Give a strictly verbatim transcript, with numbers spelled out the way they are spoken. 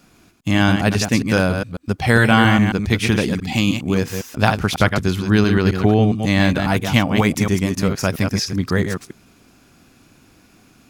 And I just think the the paradigm, the picture that you paint with that perspective is really, really cool. And I can't wait to dig into it because I think this is going to be great.